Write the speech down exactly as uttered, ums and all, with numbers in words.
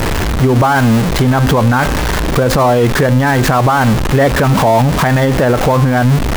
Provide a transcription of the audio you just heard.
อยู่บ้านที่น้ำท่วมหนักเพื่อซอยเคลื่อนย้ายชาวบ้านและเครื่องของภายในแต่ละครัวเรือน